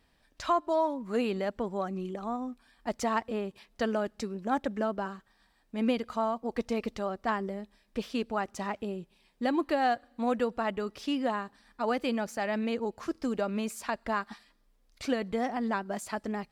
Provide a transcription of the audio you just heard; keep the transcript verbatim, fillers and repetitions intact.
Topo Wile Pogoni, a ta e the Lord do not a blobber. Me made a call or could take it to a thaler, Kahipwa ta e. Lamuka Modo Pado Kiga, a wedding of Sarame or Kutu or Miss Haka, Clude and Labas Hatana